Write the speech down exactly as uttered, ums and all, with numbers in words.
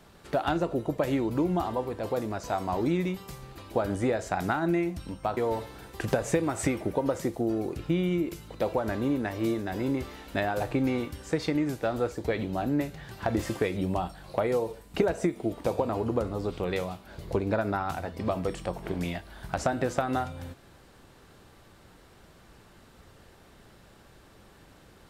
Tutaanza kukupa hii huduma ambapo itakuwa ni masaa mawili kuanzia saa nane mpaka tutasema siku kwamba siku hii kutakuwa na nini na hii na nini na, lakini session hizi zitaanza siku ya Jumanne hadi siku ya Ijumaa. Kwa hiyo kila siku kutakuwa na huduma zinazotolewa kulingana na ratiba ambayo tutakutumia. Asante sana.